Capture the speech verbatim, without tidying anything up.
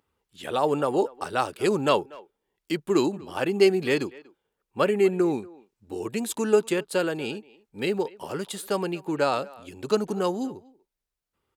ఎలా ఉన్నావో అలాగే ఉన్నావు. ఇప్పుడు మారిందేమీ లేదు, మరి నిన్ను బోర్డింగ్ స్కూల్లో చేర్చాలని మేము ఆలోచిస్తామని కూడా ఎందుకనుకున్నావు?